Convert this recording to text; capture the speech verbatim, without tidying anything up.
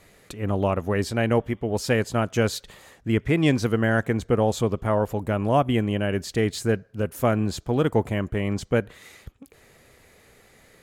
in a lot of ways. And I know people will say it's not just the opinions of Americans, but also the powerful gun lobby in the United States that, that funds political campaigns. But